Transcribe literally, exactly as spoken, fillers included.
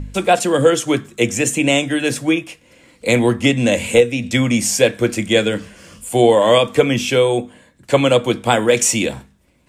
I got to rehearse with Existing Anger this week, and we're getting a heavy-duty set put together for our upcoming show coming up with Pyrexia.